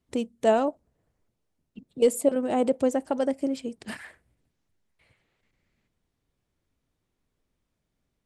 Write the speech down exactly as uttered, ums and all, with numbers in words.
e tal. Ia ser o... Aí depois acaba daquele jeito.